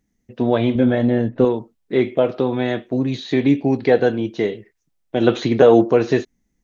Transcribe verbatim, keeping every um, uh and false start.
तो वहीं पे मैंने तो एक बार तो मैं पूरी सीढ़ी कूद गया था नीचे, मतलब सीधा ऊपर से